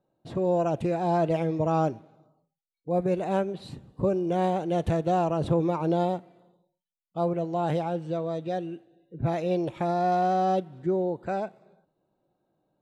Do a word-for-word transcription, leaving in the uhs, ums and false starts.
سورة آل عمران. وبالأمس كنا نتدارس معنى قول الله عز وجل: فإن حاجوك